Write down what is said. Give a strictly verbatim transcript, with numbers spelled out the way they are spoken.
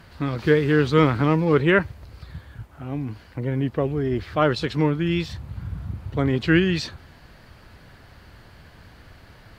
Okay, here's uh, an unload here. Um, I'm gonna need probably five or six more of these. Plenty of trees.